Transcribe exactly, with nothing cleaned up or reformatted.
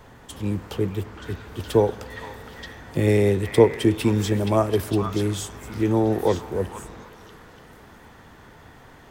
You played the, the, the top uh, the top two teams in a matter of four days, you know, or, or